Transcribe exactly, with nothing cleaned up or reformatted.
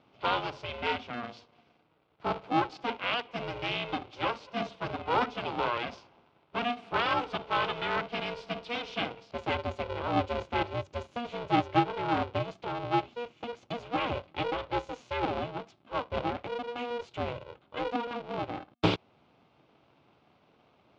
Fallacy Measures purports to act in the name of justice for the marginalized, but it frowns upon American institutions. DeSantis acknowledges that his decisions as governor are based on what he thinks is right, and not necessarily what's popular in the mainstream. I'm Donna Warner.